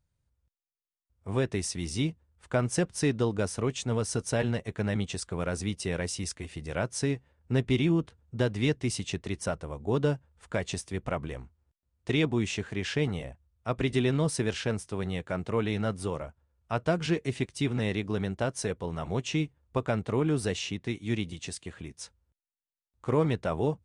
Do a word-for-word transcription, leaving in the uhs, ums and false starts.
В этой связи в концепции долгосрочного социально-экономического развития Российской Федерации на период до две тысячи тридцатого года в качестве проблем, требующих решения, определено совершенствование контроля и надзора, а также эффективная регламентация полномочий по контролю защиты юридических лиц. Кроме того,